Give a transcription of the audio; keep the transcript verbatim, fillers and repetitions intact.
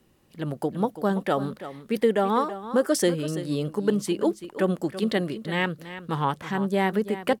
là một cột mốc quan trọng, vì từ đó mới có sự hiện diện của binh sĩ Úc trong cuộc chiến tranh Việt Nam mà họ tham gia với tư cách